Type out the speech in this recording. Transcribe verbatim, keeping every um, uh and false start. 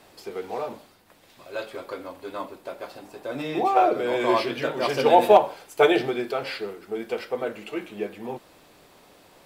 cet événement-là. Là, tu as quand même donné un peu de ta personne cette année. Ouais, mais j'ai du, du renfort. Cette année, je me détache, je me détache pas mal du truc. Il y a du monde.